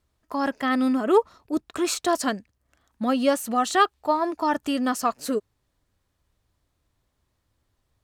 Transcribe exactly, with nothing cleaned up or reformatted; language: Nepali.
कर कानुनहरू उत्कृष्ट छन्! म यस वर्ष कम कर तिर्न सक्छु!